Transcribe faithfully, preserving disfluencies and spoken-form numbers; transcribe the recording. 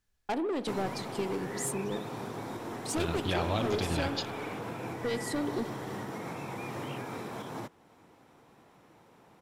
Var mı acaba Türkiye'de gibisinde? Şey peki, ya vardır illa ki. Direksiyon